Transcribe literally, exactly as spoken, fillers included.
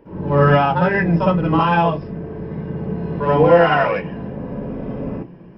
We're a hundred and something miles from where are we?